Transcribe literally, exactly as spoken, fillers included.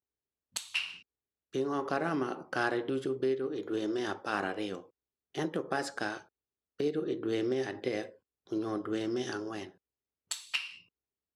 Pingo karama kare ducu bedo i dwe me apar aryo, ento Paska bedo i dwe me adek onyo dwe me angwen.